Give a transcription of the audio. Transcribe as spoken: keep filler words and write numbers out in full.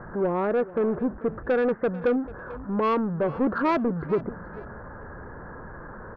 स्वारसन्धिचित्करणशब्दं मां बहुधा बिभ्यति।